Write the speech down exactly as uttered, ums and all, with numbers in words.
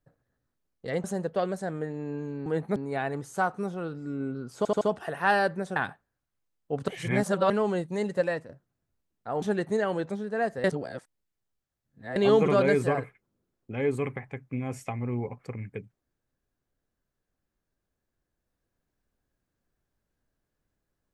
يعني انت مثلا انت بتقعد مثلا من من اتناشر يعني من الساعه اتناشر الصبح لحد اتناشر ساعه، وبتحسب ده انه من اتنين ل تلاتة، او من اتناشر ل اتنين او من اتناشر ل تلاتة توقف. يعني يوم قدر بتقعد لأي نفس العدد. ظرف، لأي ظرف يحتاج الناس تعمله أكتر من كده.